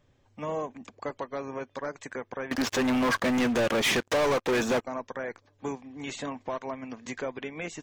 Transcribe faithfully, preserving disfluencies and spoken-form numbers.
Но, как показывает практика, правительство немножко недорассчитало, то есть законопроект был внесен в парламент в декабре месяце,